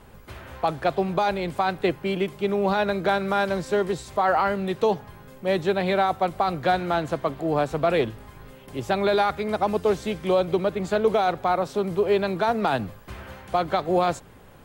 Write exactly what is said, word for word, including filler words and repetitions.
Pagkatumba ni Infante, pilit kinuha ng gunman ang service firearm nito. Medyo nahirapan pa ang gunman sa pagkuha sa baril. Isang lalaking nakamotorsiklo ang dumating sa lugar para sunduin ang gunman. Pagkakuha